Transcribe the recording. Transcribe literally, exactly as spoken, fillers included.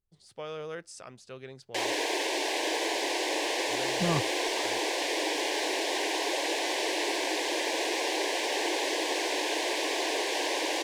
Spoiler alerts. I'm still getting spoiled. Oh.